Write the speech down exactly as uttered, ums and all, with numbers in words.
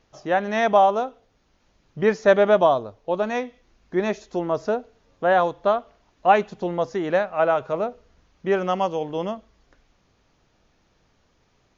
Yani neye bağlı? Bir sebebe bağlı. O da ne? Güneş tutulması veyahut da ay tutulması ile alakalı bir namaz olduğunu